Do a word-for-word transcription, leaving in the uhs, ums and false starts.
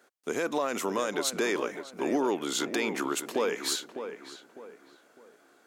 The headlines remind us daily the world is a dangerous place.